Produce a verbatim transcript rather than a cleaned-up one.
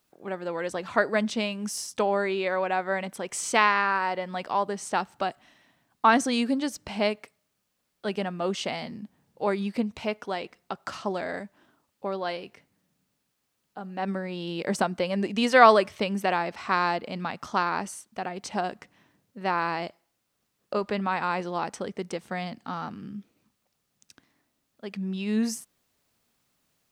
whatever the word is, like heart-wrenching story or whatever, and it's like sad and like all this stuff. But honestly, you can just pick like an emotion, or you can pick like a color or like a memory or something. And th- these are all like things that I've had in my class that I took that opened my eyes a lot to like the different um like muse